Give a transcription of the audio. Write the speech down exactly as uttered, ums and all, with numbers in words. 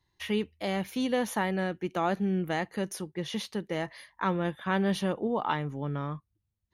schrieb er viele seiner bedeutenden Werke zur Geschichte der amerikanischen Ureinwohner.